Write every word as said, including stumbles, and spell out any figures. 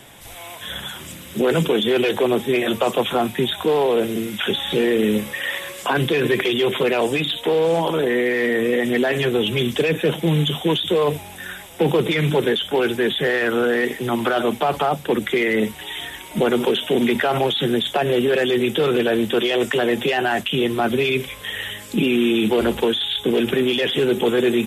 Bueno, pues yo le conocí al Papa Francisco pues, eh, antes de que yo fuera obispo, eh, en el año dos mil trece, justo poco tiempo después de ser eh, nombrado Papa, porque bueno, pues publicamos en España, yo era el editor de la editorial Claretiana aquí en Madrid, y bueno, pues tuve el privilegio de poder editar